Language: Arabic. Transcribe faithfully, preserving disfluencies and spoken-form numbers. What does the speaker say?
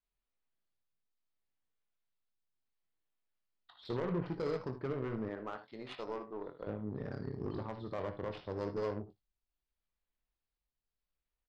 بس برضه في تداخل كده بين يعني مع الكنيسة برضه فاهم يعني، واللي حافظت على تراثها برضه.